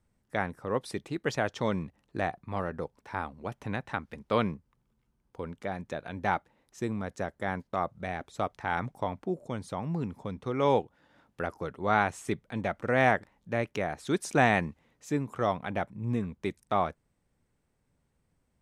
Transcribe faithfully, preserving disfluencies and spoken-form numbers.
การเคารพสิทธิประชาชนและมรดกทางวัฒนธรรมเป็นต้นผลการจัดอันดับซึ่งมาจากการตอบแบบสอบถามของผู้คน สองหมื่น คนทั่วโลกปรากฏว่าสิบอันดับแรกได้แก่สวิตเซอร์แลนด์ซึ่งครองอันดับหนึ่งติดต่อ